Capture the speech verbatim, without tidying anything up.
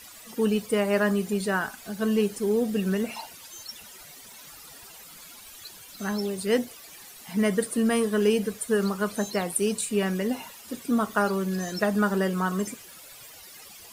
الكولي تاعي راني ديجا غليته بالملح، راه واجد. هنا درت الماء يغلي، درت مغرفه تاع زيت، شويه ملح، درت المقارون بعد ما غلى الماء.